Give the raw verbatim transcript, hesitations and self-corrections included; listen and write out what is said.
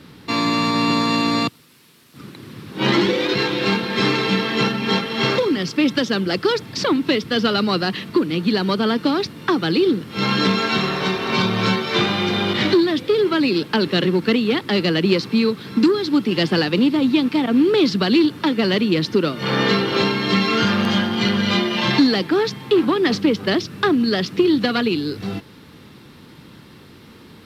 Unes festes amb Lacoste són festes a la moda. Conegui la moda Lacoste a Balil. L'estil Balil, al carrer Boqueria, a Galeria Espiu, dues botigues a l'avenida i encara més Balil a Galeria Esturó. Lacoste i bones festes amb l'estil de Balil.